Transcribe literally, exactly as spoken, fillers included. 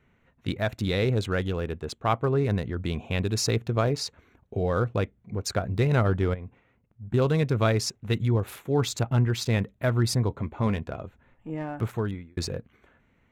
the F D A has regulated this properly and that you're being handed a safe device, or like what Scott and Dana are doing, building a device that you are forced to understand every single component of yeah. before you use it.